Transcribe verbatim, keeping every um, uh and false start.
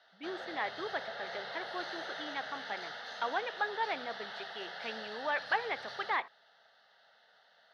biyu suna duba takardun harkokin kuɗi na kamfanin a wani ɓangaren na bincike kan yiwuwar ɓarnata kuɗaɗe.